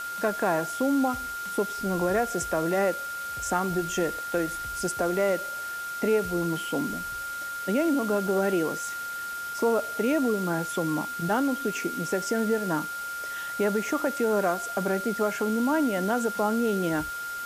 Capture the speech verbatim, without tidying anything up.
какая сумма, собственно говоря, составляет сам бюджет, то есть составляет требуемую сумму. Но я немного оговорилась. Слово «требуемая сумма» в данном случае не совсем верна. Я бы еще хотела раз обратить ваше внимание на заполнение